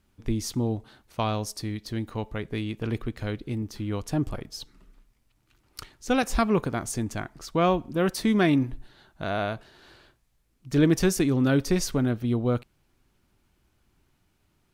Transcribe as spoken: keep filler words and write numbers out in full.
these small files to, to incorporate the, the Liquid code into your templates. So let's have a look at that syntax. Well, there are two main uh, delimiters that you'll notice whenever you're working.